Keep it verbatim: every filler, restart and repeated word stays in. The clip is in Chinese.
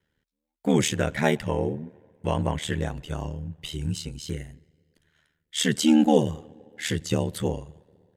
故事的开头往往是两条平行线，是经过，是交错，